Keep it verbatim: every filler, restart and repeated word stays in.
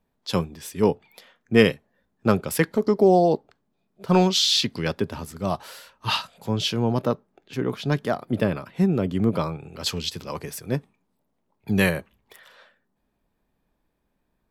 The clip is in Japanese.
ちゃうんですよ。で、なんかせっかくこう楽しくやってたはずが、あ、今週もまた収録しなきゃみたいな変な義務感が生じてたわけですよね。で、